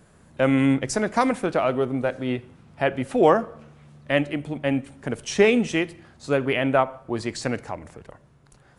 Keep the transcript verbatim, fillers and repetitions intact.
um, extended common filter algorithm that we had before and, and kind of change it so that we end up with the extended common filter.